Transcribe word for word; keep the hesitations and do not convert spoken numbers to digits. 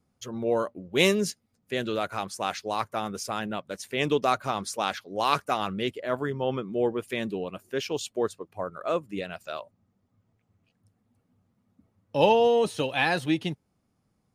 or more wins. FanDuel.com slash locked on to sign up. That's FanDuel.com slash locked on. Make every moment more with FanDuel, an official sportsbook partner of the N F L. Oh, so as we can